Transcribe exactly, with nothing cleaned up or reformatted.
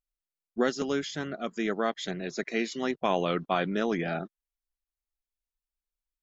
Resolution of the eruption is occasionally followed by milia.